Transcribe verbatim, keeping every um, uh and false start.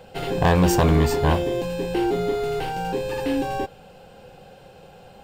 يعني مثلا مثال